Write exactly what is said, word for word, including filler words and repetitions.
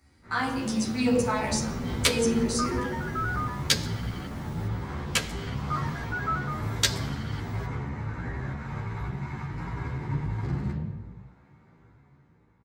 I think he's real tiresome, Daisy pursued.